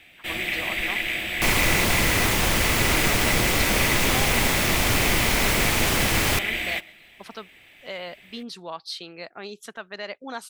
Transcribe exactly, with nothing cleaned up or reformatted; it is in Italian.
Buongiorno. Ho fatto eh, binge watching, ho iniziato a vedere una